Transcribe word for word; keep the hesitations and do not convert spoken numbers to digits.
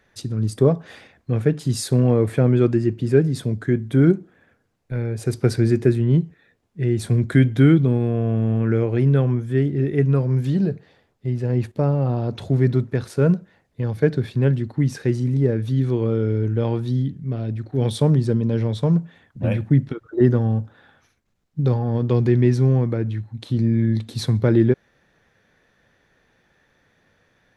aussi dans l'histoire. Mais en fait, ils sont, euh, au fur et à mesure des épisodes, ils sont que deux. Euh, ça se passe aux États-Unis. Et ils sont que deux dans leur énorme, vi- énorme ville. Et ils n'arrivent pas à trouver d'autres personnes. Et en fait, au final, du coup, ils se résilient à vivre euh, leur vie, bah, du coup, ensemble. Ils aménagent ensemble. Mais du Ouais. coup, ils peuvent aller dans, dans, dans des maisons, bah, du coup, qui ne sont pas les leurs.